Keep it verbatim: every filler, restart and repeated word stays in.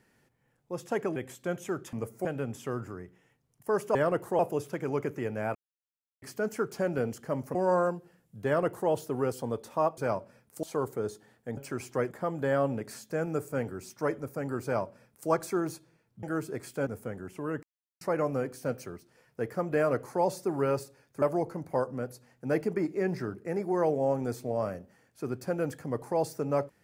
Let's take a look at extensor tendon, the tendon surgery. First, down across, let's take a look at the anatomy. Extensor tendons come from the forearm down across the wrist on the top out, full surface, and straight. Come down and extend the fingers, straighten the fingers out. Flexors, fingers, extend the fingers. So we're going to concentrate on the extensors. They come down across the wrist through several compartments, and they can be injured anywhere along this line. So the tendons come across the knuckle,